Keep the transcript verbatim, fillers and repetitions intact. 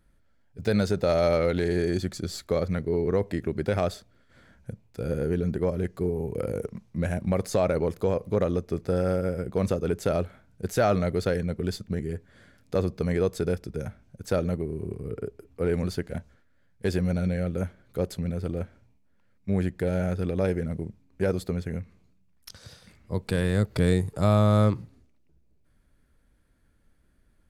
et enne seda oli siukses kohas nagu Rockiklubi tehas, et Viljandi kohaliku mehe Mart Saare poolt korraldatud konsad olid seal, et seal nagu sai nagu lihtsalt mingi tasuta mingid otsi tehtud ja et seal nagu oli mul siuke esimene nii-öelda katsumine selle muusika ja selle laivi nagu jäädustamisega. Okei, okei. Uh,